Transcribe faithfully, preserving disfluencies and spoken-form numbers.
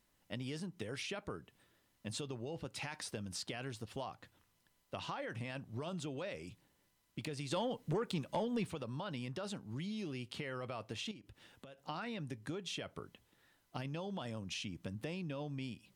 and he isn't their shepherd. And so the wolf attacks them and scatters the flock. The hired hand runs away because he's working only for the money and doesn't really care about the sheep. But I am the good shepherd. I know my own sheep, and they know me.